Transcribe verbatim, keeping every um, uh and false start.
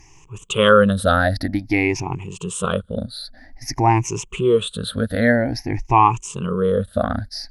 With terror in his eyes did he gaze on his disciples. His glances pierced as with arrows their thoughts and arrear thoughts.